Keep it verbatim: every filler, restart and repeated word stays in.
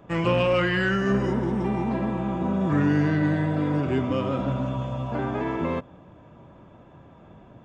Are you really mine?